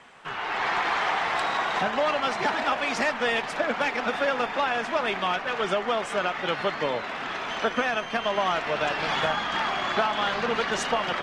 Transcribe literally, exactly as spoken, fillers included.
And Mortimer's going off his head there too, back in the field of play as well he might. That was a well set up bit of football. The crowd have come alive with that, and uh, Balmain a little bit despondent.